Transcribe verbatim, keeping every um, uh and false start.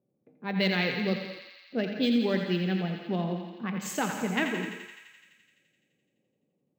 And then I look, like, inwardly, and I'm like, "Well, I suck at everything."